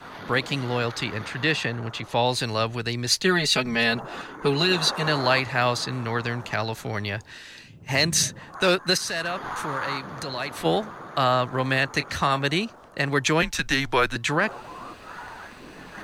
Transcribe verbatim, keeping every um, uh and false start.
breaking loyalty and tradition when she falls in love with a mysterious young man who lives in a lighthouse in Northern California. Hence the, the setup for a delightful uh, romantic comedy. And we're joined today by the director